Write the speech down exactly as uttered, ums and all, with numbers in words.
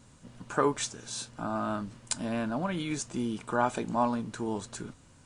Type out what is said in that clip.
approach this. Um, and I want to use the graphic modeling tools to